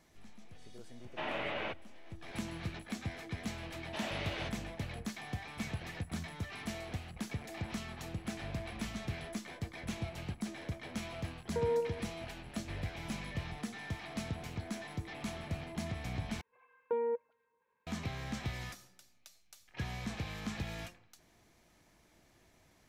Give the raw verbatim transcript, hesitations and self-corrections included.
Así que los invito a ver.